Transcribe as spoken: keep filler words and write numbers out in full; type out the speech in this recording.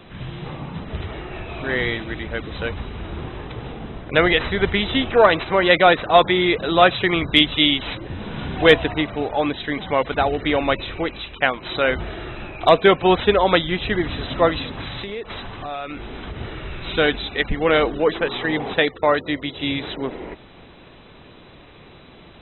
Really, really hoping so. And then we get through the B G grind tomorrow. Yeah, guys, I'll be live streaming B Gs with the people on the stream tomorrow, but that will be on my Twitch account. So I'll do a bulletin on my YouTube. If you subscribe, you should see it. Um, so if you want to watch that stream, take part, do B Gs with